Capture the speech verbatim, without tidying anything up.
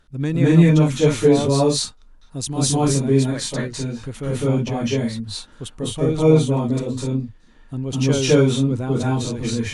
The minion, the minion of Jeffreys was, as might have been expected, preferred, preferred by James, was proposed by Middleton, and was, and chosen, was chosen without, without opposition.